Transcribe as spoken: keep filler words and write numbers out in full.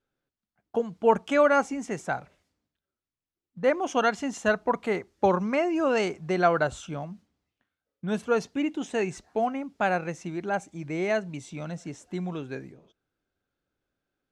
¿Por qué orar sin cesar? Debemos orar sin cesar porque por medio de, de la oración, nuestro espíritu se dispone para recibir las ideas, visiones y estímulos de Dios.